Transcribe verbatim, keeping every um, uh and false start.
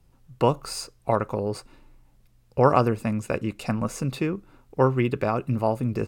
books, articles, or other things that you can listen to or read about involving